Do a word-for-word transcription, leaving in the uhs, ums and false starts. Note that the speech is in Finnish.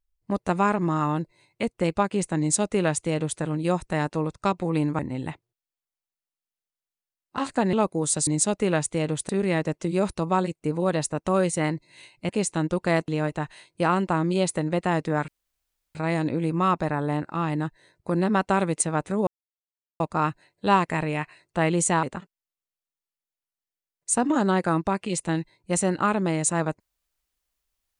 Mutta varmaa on, ettei Pakistanin sotilastiedustelun johtaja tullut Kabulin vannille. Afganin elokuussa niin sotilastiedustelu syrjäytetty johto valitti vuodesta toiseen, että Pakistan tukee lijoita ja antaa miesten vetäytyä rajan yli maaperälleen aina, kun nämä tarvitsevat ruokaa, lääkäriä tai lisää. Samaan aikaan Pakistan ja sen armeija saivat